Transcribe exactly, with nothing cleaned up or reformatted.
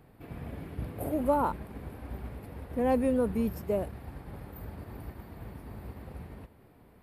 ここがテルアビブのビーチで